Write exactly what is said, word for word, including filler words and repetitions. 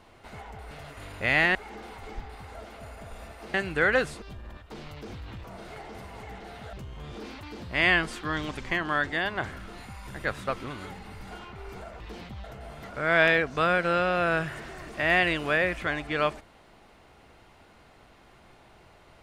And, and there it is. And screwing with the camera again. I gotta stop doing that. Alright, but uh, anyway, trying to get off